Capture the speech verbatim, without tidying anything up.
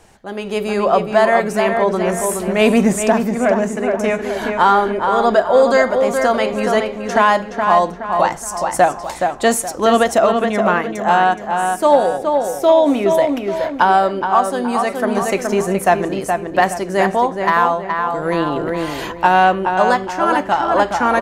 Let me give you, me give a, you better a example better than example this, than maybe the stuff you are listening to. Um, a little bit older, but they still make music. Tribe called Quest. So, so just a little bit to open your mind. Uh, soul, soul music. Um, also music from the sixties and seventies. Best example, Al Green. Um, electronica. Electronica.